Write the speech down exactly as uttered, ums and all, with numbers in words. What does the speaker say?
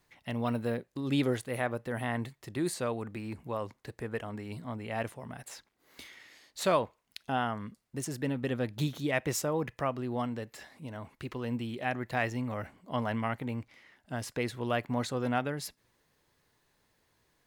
And one of the levers they have at their hand to do so would be, well, to pivot on the on the ad formats. So um, this has been a bit of a geeky episode, probably one that, you know, people in the advertising or online marketing uh, space will like more so than others.